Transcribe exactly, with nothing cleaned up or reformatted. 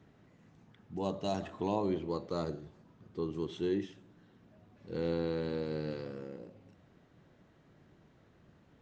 Boa tarde, Clóvis. Boa tarde a todos vocês. É...